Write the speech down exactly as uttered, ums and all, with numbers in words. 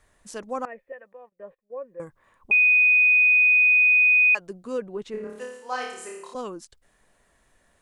said, "What I said above dost wonder, that the good which in this light is enclosed."